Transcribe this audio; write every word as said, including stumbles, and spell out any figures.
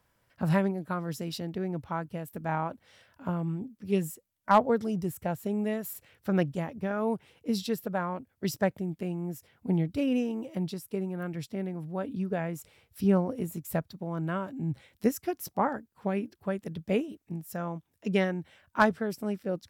of having a conversation, doing a podcast about, um, because outwardly discussing this from the get-go is just about respecting things when you're dating and just getting an understanding of what you guys feel is acceptable and not. And this could spark quite, quite the debate. And so, again, I personally feel it's